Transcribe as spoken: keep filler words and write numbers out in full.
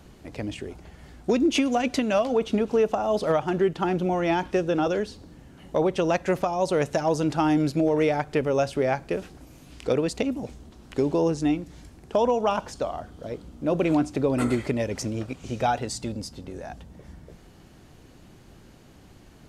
at chemistry. Wouldn't you like to know which nucleophiles are a hundred times more reactive than others? Or which electrophiles are a thousand times more reactive or less reactive? Go to his table. Google his name. Total rock star, right? Nobody wants to go in and do kinetics, and he, he got his students to do that.